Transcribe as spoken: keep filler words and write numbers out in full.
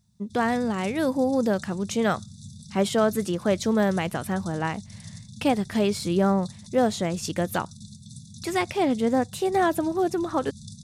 端来热乎乎的卡布奇诺，还说自己会出门买早餐回来 Kate 可以使用热水洗个澡。就在 Kate 觉得天哪，怎么会有这么好的